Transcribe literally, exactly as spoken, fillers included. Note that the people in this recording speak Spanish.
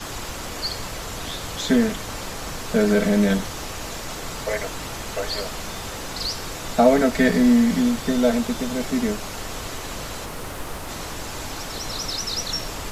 Sí, debe ser genial. Bueno, pues yo. Ah, bueno, que y, y que la gente que prefirió.